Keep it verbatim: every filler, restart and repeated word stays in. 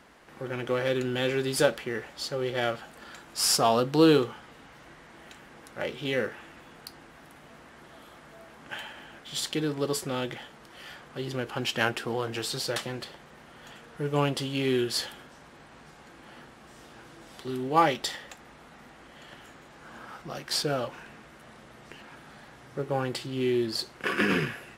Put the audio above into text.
we're going to go ahead and measure these up here. So we have solid blue right here. Just get it a little snug. I'll use my punch down tool in just a second. We're going to use blue white like so. We're going to use